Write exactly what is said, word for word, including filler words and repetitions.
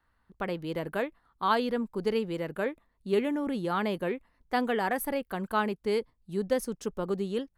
படை வீரர்கள், ஆயிரம் குதிரை வீரர்கள், எழுநூறு யானைகள் தங்கள் அரசரைக் கண்காணித்து யுத்த சுற்றுப் பகுதியில்